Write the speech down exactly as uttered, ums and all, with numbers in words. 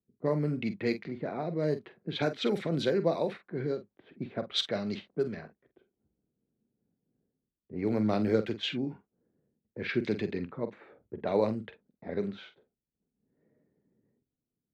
kommen, die tägliche Arbeit. Es hat so von selber aufgehört, ich hab's gar nicht bemerkt. Der junge Mann hörte zu, er schüttelte den Kopf, bedauernd, ernst.